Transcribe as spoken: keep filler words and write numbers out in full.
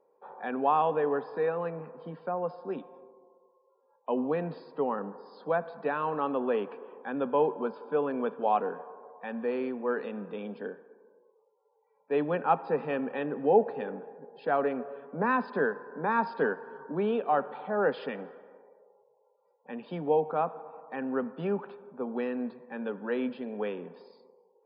And while they were sailing, he fell asleep. A windstorm swept down on the lake, and the boat was filling with water, and they were in danger. They went up to him and woke him, shouting, "Master, Master, we are perishing." And he woke up and rebuked the wind and the raging waves,